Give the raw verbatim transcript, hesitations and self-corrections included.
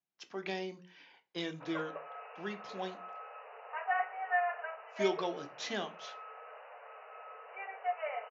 per game, and their three-point field goal attempts